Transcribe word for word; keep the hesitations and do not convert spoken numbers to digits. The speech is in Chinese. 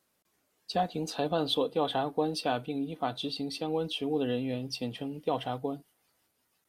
家庭裁判所调查官下并依法执行相关职务的人员，简称调查官。